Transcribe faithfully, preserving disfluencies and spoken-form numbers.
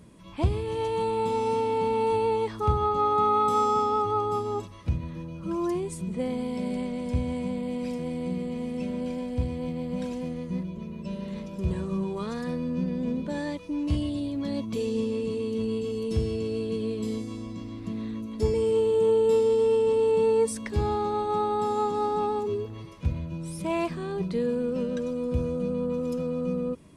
Hey ho, who is there? No one but me, my dear. Please come, say how do.